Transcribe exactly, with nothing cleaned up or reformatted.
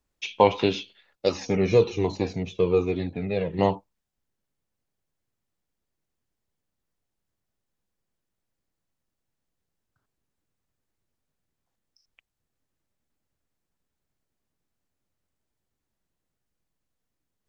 dispostas a receber os outros. Não sei se me estou a fazer entender ou não.